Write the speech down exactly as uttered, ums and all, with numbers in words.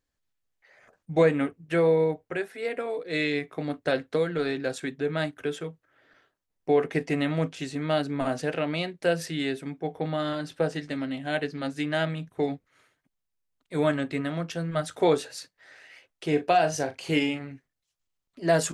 Bueno, yo prefiero eh, como tal todo lo de la suite de Microsoft porque tiene muchísimas más herramientas y es un poco más fácil de manejar, es más dinámico y bueno, tiene muchas más cosas. ¿Qué pasa? Que la